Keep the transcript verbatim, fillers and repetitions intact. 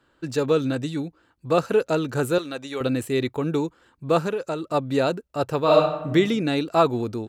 ಅಲ್ ಜಬಲ್ ನದಿಯು ಬಹ್ರ್ ಅಲ್ ಘಝಲ್ ನದಿಯೊಡನೆ ಸೇರಿಕೊಂಡು ಬಹ್ರ್ ಅಲ್ ಅಬ್ಯಾದ್ ಅಥವಾ ಬಿಳಿ ನೈಲ್ ಆಗುವುದು.